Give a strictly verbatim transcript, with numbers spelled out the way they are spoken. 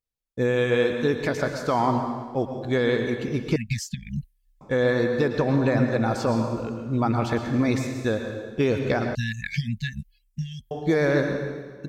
eh, Kazakstan och eh, Kirgizistan. Eh, det är de länderna som man har sett mest eh, ökad handel. Och eh,